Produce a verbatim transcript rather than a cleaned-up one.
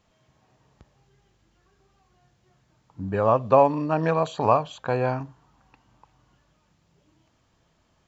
белладонна милославская